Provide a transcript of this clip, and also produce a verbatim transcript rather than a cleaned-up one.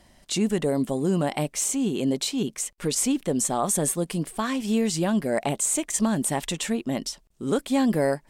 Juvederm Voluma X C in the cheeks perceived themselves as looking five years younger at six months after treatment. Look younger,